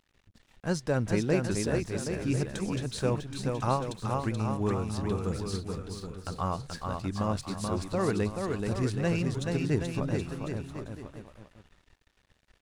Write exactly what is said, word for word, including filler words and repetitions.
As Dante As later said, said, he had taught himself the art of bringing words into verse, an art that he mastered so thoroughly that his name was to live forever.